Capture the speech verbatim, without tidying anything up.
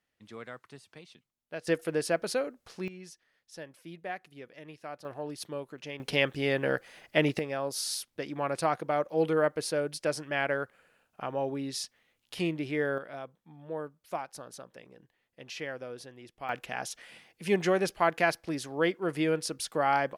enjoyed our participation. That's it for this episode. Please send feedback if you have any thoughts on Holy Smoke or Jane Campion or anything else that you want to talk about. Older episodes, doesn't matter. I'm always keen to hear uh, more thoughts on something and, and share those in these podcasts. If you enjoy this podcast, please rate, review, and subscribe